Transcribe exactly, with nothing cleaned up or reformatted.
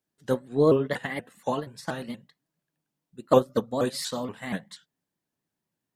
The world had fallen silent, because the boy's soul had.